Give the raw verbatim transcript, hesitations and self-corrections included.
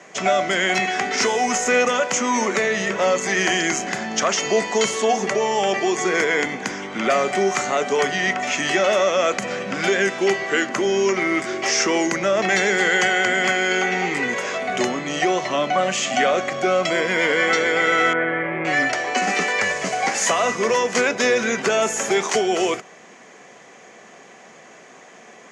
من شو سرچو ای عزیز چشم و صحبا بزن لدو خدایی کیت لگو پگل شونمن دنیا همش یک دمن صحرا و دل دست خود